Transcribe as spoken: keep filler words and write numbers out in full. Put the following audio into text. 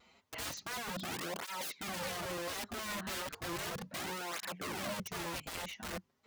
تصمیم می‌گیرید تصمیم رو نکنید و حل کنید برای محققین جمهورشان.